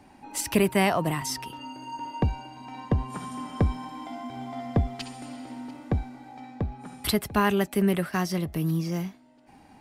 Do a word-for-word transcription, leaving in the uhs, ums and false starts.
Skryté obrázky. Před pár lety mi docházely peníze